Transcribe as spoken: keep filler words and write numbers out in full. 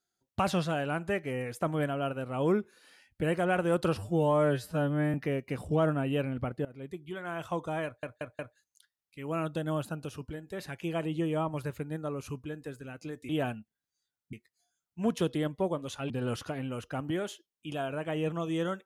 pasos adelante, que está muy bien hablar de Raúl, pero hay que hablar de otros jugadores también que, que jugaron ayer en el partido de Athletic. Julen ha dejado caer que igual no tenemos tantos suplentes. Aquí Gary y yo llevábamos defendiendo a los suplentes del Athletic mucho tiempo cuando salían de los, en los cambios, y la verdad que ayer no dieron